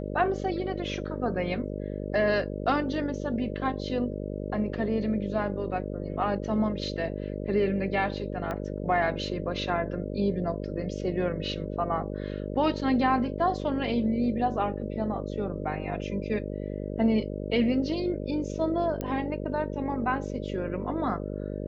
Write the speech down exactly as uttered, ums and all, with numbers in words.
Ben mesela yine de şu kafadayım. Eee, önce mesela birkaç yıl hani kariyerime güzel bir odaklanayım. Aa, tamam işte kariyerimde gerçekten artık bayağı bir şey başardım. İyi bir noktadayım. Seviyorum işimi falan. Boyutuna geldikten sonra evliliği biraz arka plana atıyorum ben ya. Çünkü hani evleneceğim insanı her ne kadar tamam ben seçiyorum ama